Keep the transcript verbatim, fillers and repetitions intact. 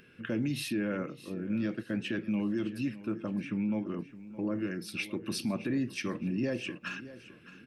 комиссия, нет окончательного вердикта, там очень много полагается, что посмотреть, черный ящик.